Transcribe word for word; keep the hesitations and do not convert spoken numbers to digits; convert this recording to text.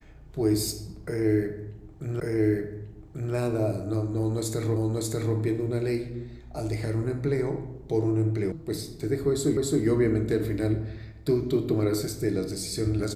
Pues eh, eh, nada, no, no, no, estés, no estés rompiendo una ley al dejar un empleo por un empleo. Pues te dejo eso y eso y obviamente al final tú, tú tomarás este, las decisiones, las